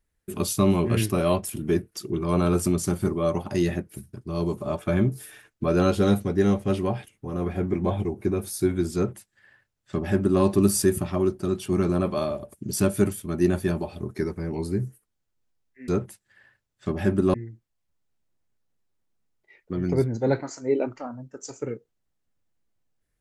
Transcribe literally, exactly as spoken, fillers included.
اصلا ما ببقاش امم. طايق اقعد في البيت، واللي هو انا لازم اسافر بقى، اروح اي حته اللي هو ببقى فاهم. بعدين عشان انا في مدينه ما فيهاش بحر، وانا بحب البحر وكده في الصيف بالذات، فبحب اللي هو طول الصيف احاول الثلاث شهور اللي انا ابقى مسافر في مدينه فيها بحر وكده، فاهم قصدي؟ بالذات. فبحب اللي هو امم. ما انت بنز- بالنسبه لك مثلا ايه الامتع، ان انت تسافر